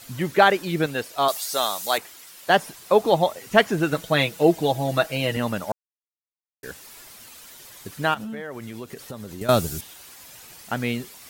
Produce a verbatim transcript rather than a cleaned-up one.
you've got to even this up some. Like that's Oklahoma. Texas isn't playing Oklahoma, A and M, and Arkansas here. It's not mm-hmm. fair when you look at some of the others. I mean,